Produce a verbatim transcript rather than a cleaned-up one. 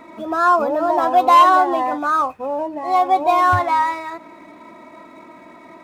Mickey Mouse, no, la video, Mickey Mouse, la video, la